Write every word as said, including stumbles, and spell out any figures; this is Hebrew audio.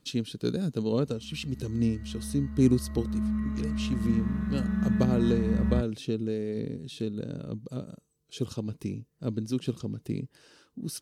אנשים שאתה יודע, אתה רואה את האנשים שמתאמנים, שעושים פעילות ספורטיבית, בגילאים שבעים, הבעל, הבעל של, של, של חמתי, הבן זוג של חמתי, הוא